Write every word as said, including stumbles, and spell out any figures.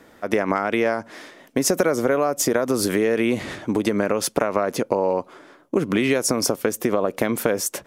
Rádia Mária. My sa teraz v relácii Radosť viery budeme rozprávať o už blížiacom sa festivale Campfest.